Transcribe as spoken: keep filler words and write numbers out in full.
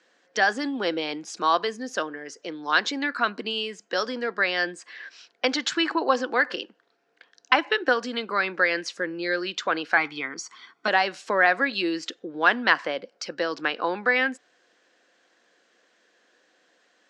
dozen women, small business owners, in launching their companies, building their brands, and to tweak what wasn't working. I've been building and growing brands for nearly twenty-five years, but I've forever used one method to build my own brands